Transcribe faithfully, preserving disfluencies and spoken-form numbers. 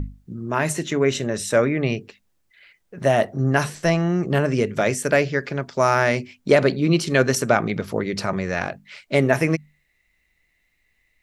my situation is so unique that nothing, none of the advice that I hear can apply. Yeah, but you need to know this about me before you tell me that. And nothing that